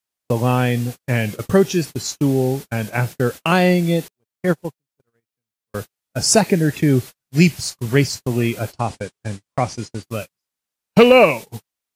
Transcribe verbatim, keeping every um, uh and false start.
the line and approaches the stool, and after eyeing it with careful consideration for a second or two, leaps gracefully atop it and crosses his legs. Hello!